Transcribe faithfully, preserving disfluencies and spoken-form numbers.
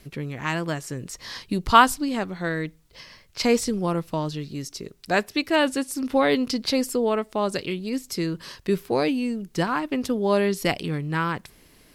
during your adolescence, you possibly have heard chasing waterfalls you're used to. That's because it's important to chase the waterfalls that you're used to before you dive into waters that you're not